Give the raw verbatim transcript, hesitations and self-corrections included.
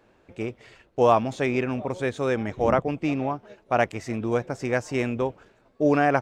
que podamos seguir en un proceso de mejora continua para que sin duda esta siga siendo una de las